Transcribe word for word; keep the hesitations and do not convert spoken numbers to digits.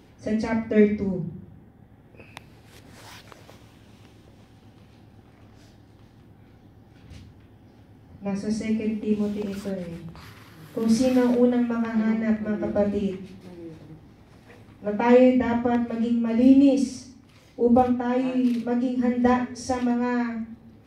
sa chapter two. Nasa Second Timothy ito eh. Kung sino ang unang makahanap, mga kapatid, na tayo dapat maging malinis upang tayo maging handa sa mga